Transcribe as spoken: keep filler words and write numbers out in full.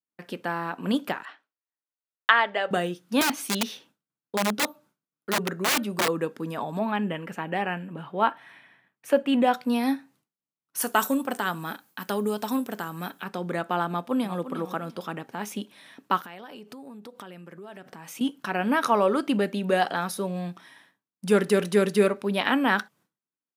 kita menikah, ada baiknya sih untuk lo berdua juga udah punya omongan dan kesadaran bahwa setidaknya setahun pertama atau dua tahun pertama atau berapa lama pun yang lo perlukan untuk adaptasi, pakailah itu untuk kalian berdua adaptasi. Karena kalau lo tiba-tiba langsung jor-jor-jor-jor punya anak,